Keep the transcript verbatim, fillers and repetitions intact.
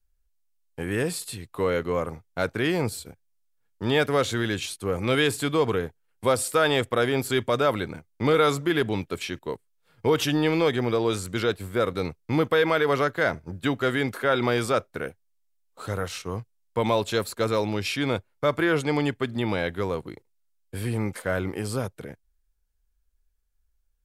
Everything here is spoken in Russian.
«Вести, Коягорн? От Риенса?» «Нет, Ваше Величество, но вести добрые. Восстание в провинции подавлено. Мы разбили бунтовщиков. Очень немногим удалось сбежать в Верден. Мы поймали вожака, дюка Виндхальма из Аттры». «Хорошо», — помолчав, сказал мужчина, по-прежнему не поднимая головы. «Виндхальм из Аттры.